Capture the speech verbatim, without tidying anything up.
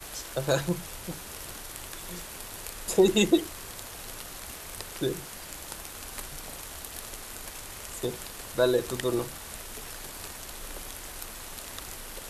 Ajá. Sí, sí, sí. Dale, tu turno.